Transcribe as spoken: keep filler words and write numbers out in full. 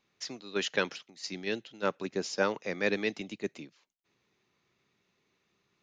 O máximo de dois campos de conhecimento na aplicação é meramente indicativo.